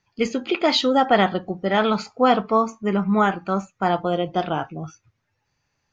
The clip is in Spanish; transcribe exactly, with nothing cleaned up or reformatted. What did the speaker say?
Le suplica ayuda para recuperar los cuerpos de los muertos para poder enterrarlos.